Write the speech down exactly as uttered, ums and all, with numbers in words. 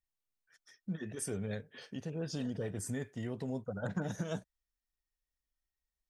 ね、ですよね。イタリア人みたいですねって言おうと思ったら